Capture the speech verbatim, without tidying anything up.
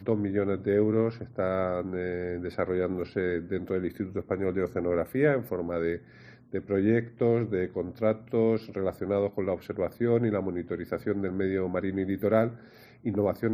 Dos millones de euros están eh, desarrollándose dentro del Instituto Español de Oceanografía en forma de, de proyectos, de contratos relacionados con la observación y la monitorización del medio marino y litoral, innovación